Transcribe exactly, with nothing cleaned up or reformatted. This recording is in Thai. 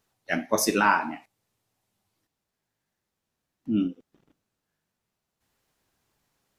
อย่างก็อดซิลล่าเนี่ยอืม